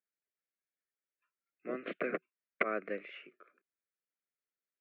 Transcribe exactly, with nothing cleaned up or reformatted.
монстр падальщик